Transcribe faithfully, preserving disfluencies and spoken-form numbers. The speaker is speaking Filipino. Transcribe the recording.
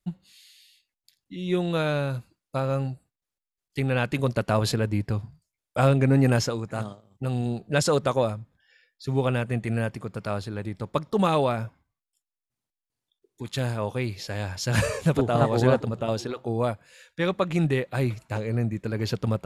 Yung, ah, parang tingnan natin kung tatawa sila dito. Parang gano'n yung nasa utak. Oo. Ng, nasa utak ko, ah. Subukan natin, tingnan natin kung tatawa sila dito. Pag tumawa, putya, okay, saya. Sa, napatawa ko sila, tumatawa sila, kuha. Pero pag hindi, ay, tangina, hindi talaga siya tumatawa.